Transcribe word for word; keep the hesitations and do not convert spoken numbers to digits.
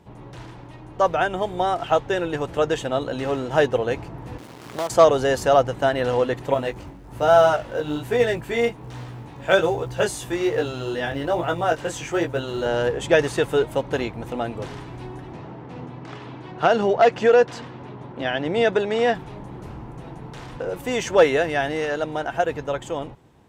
طبعا هم حاطين اللي هو تراديشنال اللي هو الهيدروليك، ما صاروا زي السيارات الثانيه اللي هو الكترونيك. فالفيلينج فيه حلو، تحس فيه يعني نوعا ما تحس شوي بال ايش قاعد يصير في, في الطريق مثل ما نقول. هل هو اكيوريت يعني مية بالمية؟ في شويه يعني لما احرك الدركسون